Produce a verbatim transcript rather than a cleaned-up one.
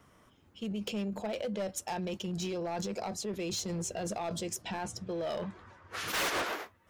He became quite adept at making geologic observations as objects passed below.